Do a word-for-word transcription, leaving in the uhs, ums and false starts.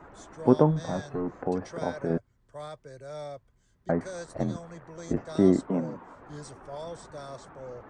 Putong Pasu Post Office prop it up because the only belief gospel is a false gospel.